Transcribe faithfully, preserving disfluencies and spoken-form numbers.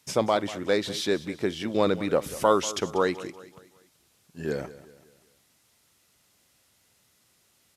somebody's relationship because you want to be the first to break it. Yeah.